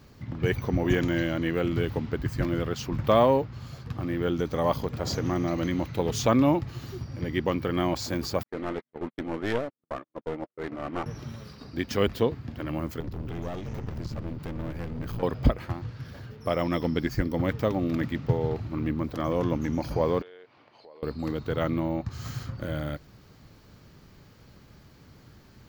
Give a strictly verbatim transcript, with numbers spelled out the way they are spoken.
Veis cómo viene a nivel de competición y de resultados, a nivel de trabajo esta semana venimos todos sanos, el equipo ha entrenado sensacional estos últimos días, bueno, no podemos pedir nada más. Dicho esto, tenemos enfrente un rival que precisamente no es el mejor para, para una competición como esta, con un equipo, con el mismo entrenador, los mismos jugadores, jugadores muy veteranos. Eh,